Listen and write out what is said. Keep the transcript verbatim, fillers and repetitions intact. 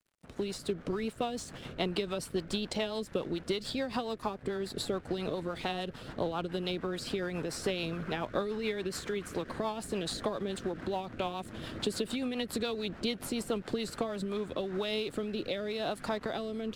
police to brief us and give us the details, but we did hear helicopters circling overhead, a lot of the neighbors hearing the same. Now, earlier, the streets La Crosse and Escarpment were blocked off. Just a few minutes ago, we did see some police cars move away from the area of Kiker Elementary.